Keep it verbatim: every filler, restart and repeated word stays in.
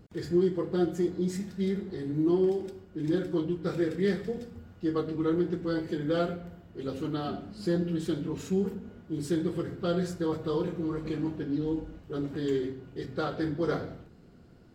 Es muy importante insistir en no tener conductas de riesgo que particularmente puedan generar en la zona centro y centro-sur incendios forestales devastadores como los que hemos tenido durante esta temporada.